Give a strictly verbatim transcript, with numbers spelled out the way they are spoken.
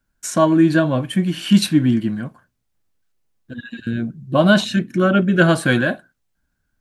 Sallayacağım abi çünkü hiçbir bilgim yok. Ee, bana şıkları bir daha söyle.